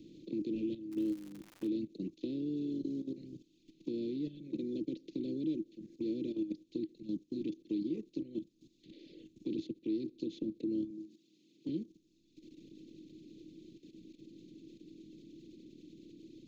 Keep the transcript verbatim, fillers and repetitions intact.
como que no lo, no, no lo he encontrado todavía en, en la parte laboral, pues, y ahora estoy como puros proyectos nomás, pero esos proyectos son como... ¿eh?